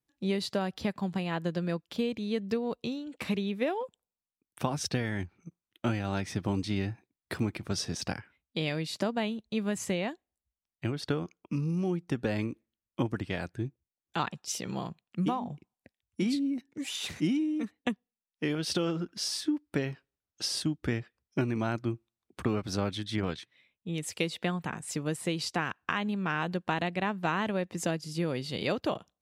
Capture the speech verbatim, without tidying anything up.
E eu estou aqui acompanhada do meu querido e incrível... Foster. Oi, Alexia, bom dia. Como é que você está? Eu estou bem. E você? Eu estou muito bem. Obrigado. Ótimo. Bom. E... E... e eu estou super, super animado para o episódio de hoje. Isso que eu ia te perguntar. Se você está animado para gravar o episódio de hoje. Eu tô.